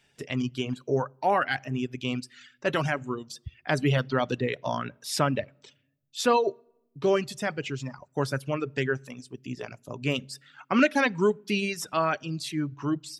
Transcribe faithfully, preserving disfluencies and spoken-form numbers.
to any games or are at any of the games that don't have roofs as we head throughout the day on Sunday. So going to temperatures now, of course, that's one of the bigger things with these N F L games. I'm going to kind of group these uh, into groups